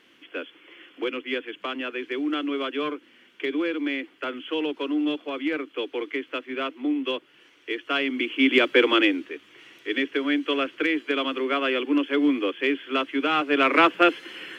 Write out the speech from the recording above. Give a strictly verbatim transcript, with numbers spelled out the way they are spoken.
Buenos días, España, desde una Nueva York que duerme tan solo con un ojo abierto porque esta ciudad mundo está en vigilia permanente. En este momento, las tres de la madrugada y algunos segundos, es la ciudad de las razas,